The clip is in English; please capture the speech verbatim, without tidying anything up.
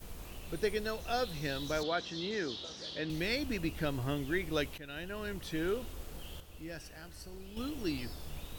but they can know of him by watching you and maybe become hungry. Like, can I know him too? Yes, absolutely.